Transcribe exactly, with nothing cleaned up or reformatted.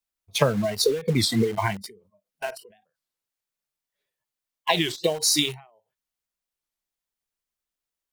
term, right? So there could be somebody behind Tua, but that's whatever. I just don't see how